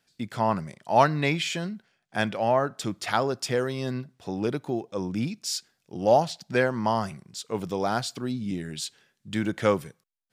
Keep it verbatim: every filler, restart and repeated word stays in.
economy. Our nation and our totalitarian political elites lost their minds over the last three years due to COVID.